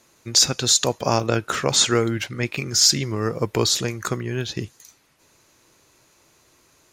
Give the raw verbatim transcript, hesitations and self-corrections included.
Trains had to stop at a crossroad, making Seymour a bustling community.